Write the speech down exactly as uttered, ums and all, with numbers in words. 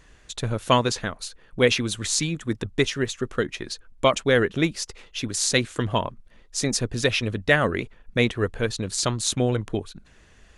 to her father's house, where she was received with the bitterest reproaches, but where at least she was safe from harm, since her possession of a dowry made her a person of some small importance.